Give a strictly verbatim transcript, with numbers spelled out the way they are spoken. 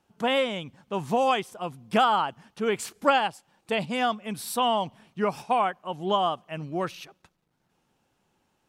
obeying the voice of God to express to Him in song your heart of love and worship.